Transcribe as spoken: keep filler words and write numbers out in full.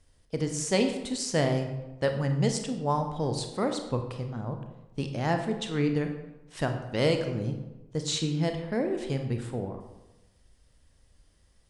It is safe to say that when Mister Walpole's first book came out, the average reader felt vaguely that she had heard of him before.